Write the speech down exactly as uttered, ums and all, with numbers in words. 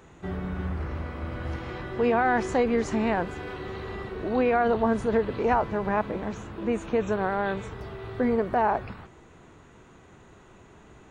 We are our Savior's hands. We are the ones that are to be out there wrapping our, these kids in our arms, bringing them back.